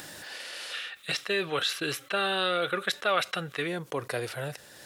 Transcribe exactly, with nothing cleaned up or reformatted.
Este, pues está, creo que está bastante bien porque a diferencia